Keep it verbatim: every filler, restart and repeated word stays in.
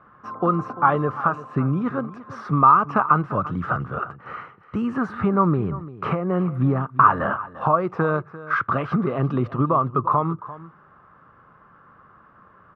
uns eine faszinierend smarte Antwort liefern wird. Dieses Phänomen kennen wir alle. Heute sprechen wir endlich drüber und bekommen